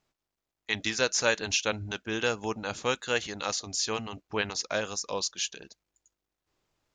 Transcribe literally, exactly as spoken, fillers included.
In dieser Zeit entstandene Bilder wurden erfolgreich in Asunción und Buenos Aires ausgestellt.